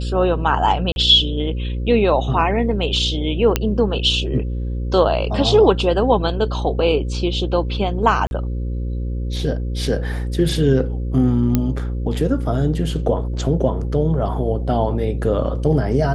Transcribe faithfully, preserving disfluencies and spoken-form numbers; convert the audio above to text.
说有马来美食，又有华人的美食，又有印度美食。对，可是我觉得我们的口味其实都偏辣的。是是，就是嗯，我觉得反正就是广从广东，然后到那个东南亚